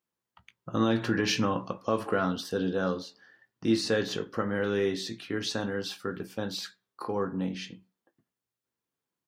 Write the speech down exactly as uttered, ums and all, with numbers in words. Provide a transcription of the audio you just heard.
Unlike traditional above-ground citadels, these sites are primarily secure centers for defense coordination.